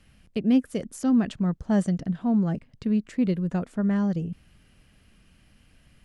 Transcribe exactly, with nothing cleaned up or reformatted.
It makes it so much more pleasant and homelike to be treated without formality.